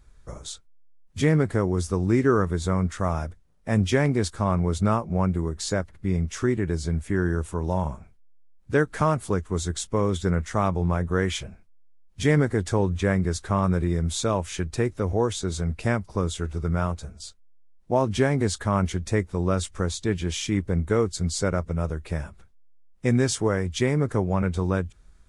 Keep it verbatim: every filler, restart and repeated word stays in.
Jamaica was the leader of his own tribe, and Genghis Khan was not one to accept being treated as inferior for long. Their conflict was exposed in a tribal migration. Jamaica told Genghis Khan that he himself should take the horses and camp closer to the mountains, while Genghis Khan should take the less prestigious sheep and goats and set up another camp. In this way, Jamaica wanted to let